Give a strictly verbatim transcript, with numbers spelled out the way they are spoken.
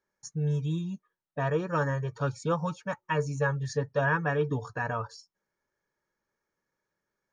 میری برای راننده تاکسی ها حکم عزیزم دوست دارم برای دختراست.